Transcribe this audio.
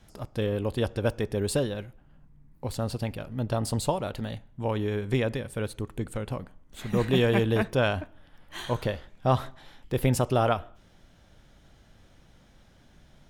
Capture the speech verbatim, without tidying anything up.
att det låter jättevettigt det du säger. Och sen så tänker jag, men den som sa det här till mig var ju vd för ett stort byggföretag. Så då blir jag ju lite, okej, okay, ja, det finns att lära.